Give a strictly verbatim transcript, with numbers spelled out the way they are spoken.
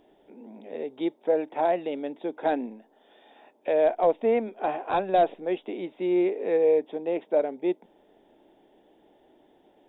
äh, Gipfel teilnehmen zu können. Äh, aus dem Anlass möchte ich Sie äh, zunächst darum bitten,